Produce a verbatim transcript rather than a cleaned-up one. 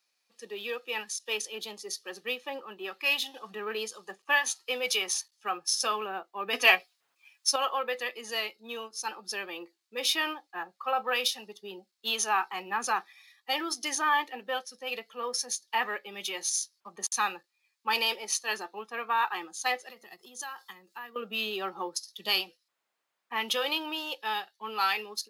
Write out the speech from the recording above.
to the European Space Agency's press briefing on the occasion of the release of the first images from Solar Orbiter. Solar Orbiter is a new sun-observing mission, a collaboration between E S A and NASA, and it was designed and built to take the closest ever images of the sun. My name is Tereza Poltarová, I am a science editor at E S A, and I will be your host today. And joining me uh, online, most